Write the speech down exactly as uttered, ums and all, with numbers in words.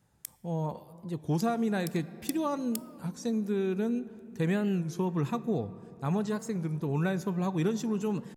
어, 이제 고삼이나 이렇게 필요한 학생들은 대면 수업을 하고 나머지 학생들은 또 온라인 수업을 하고 이런 식으로 좀